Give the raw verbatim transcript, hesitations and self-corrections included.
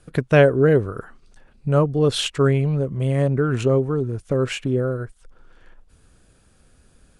Look at that river, noblest stream that meanders over the thirsty earth.